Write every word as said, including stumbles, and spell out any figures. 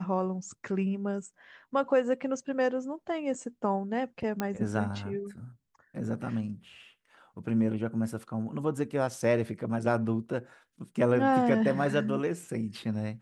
rolam uns climas. Uma coisa que nos primeiros não tem esse tom, né? Porque é mais infantil. Exato, exatamente. O primeiro já começa a ficar. um- Não vou dizer que a série fica mais adulta, porque ela fica até mais É. adolescente, né?